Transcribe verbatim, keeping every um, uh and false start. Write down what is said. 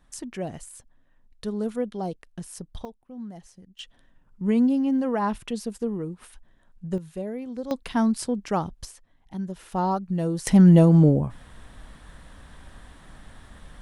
This address, delivered like a sepulchral message, ringing in the rafters of the roof, the very little counsel drops, and the fog knows him no more.